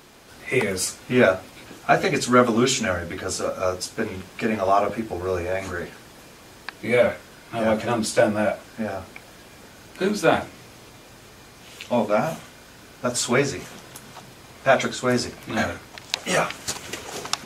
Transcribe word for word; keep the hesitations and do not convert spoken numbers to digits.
is. Yeah. I think it's revolutionary because uh, it's been getting a lot of people really angry. Yeah. No, yeah. I can understand that. Yeah. Who's that? Oh, that? That's Swayze. Patrick Swayze. Yeah. Yeah.